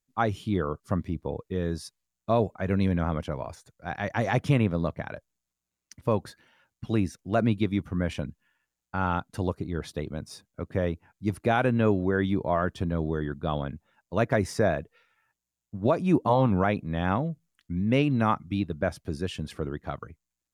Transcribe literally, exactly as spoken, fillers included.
I hear from people is, oh, I don't even know how much I lost. I, I, I can't even look at it. Folks, please let me give you permission uh, to look at your statements. Okay. You've got to know where you are to know where you're going. Like I said, what you own right now may not be the best positions for the recovery.